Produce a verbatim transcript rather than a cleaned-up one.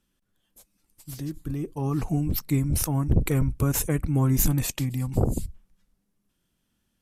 They play all home games on campus at Morrison Stadium.